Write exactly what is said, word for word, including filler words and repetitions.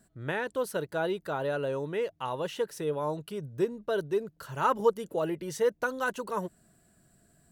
मैं तो सरकारी कार्यालयों में आवश्यक सेवाओं की दिन पर दिन खराब होती क्वॉलिटी से तंग आ चुका हूँ।